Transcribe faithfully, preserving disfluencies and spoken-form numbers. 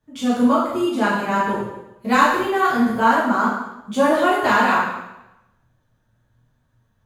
ઝગમગતી જાહેરાતો, રાત્રિના અંધકારમાં ઝળહળ તારા.